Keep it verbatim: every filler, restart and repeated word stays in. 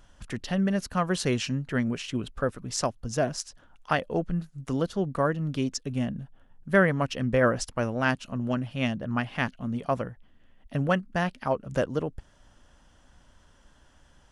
After ten minutes' conversation, during which she was perfectly self-possessed, I opened the little garden gate again, very much embarrassed by the latch on one hand and my hat on the other, and went back out of that little